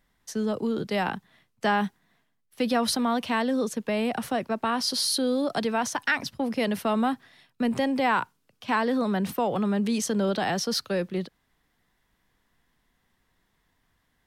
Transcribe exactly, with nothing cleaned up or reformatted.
sider ud der, der fik jeg jo så meget kærlighed tilbage, og folk var bare så søde, og det var så angstprovokerende for mig. Men den der kærlighed, man får, når man viser noget, der er så skrøbeligt,